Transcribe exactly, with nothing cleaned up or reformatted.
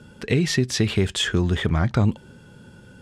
De ACID zich heeft schuldig gemaakt aan